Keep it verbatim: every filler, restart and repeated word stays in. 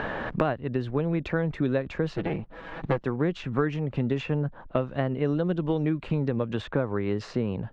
But it is when we turn to electricity that the rich virgin condition of an illimitable new kingdom of discovery is seen.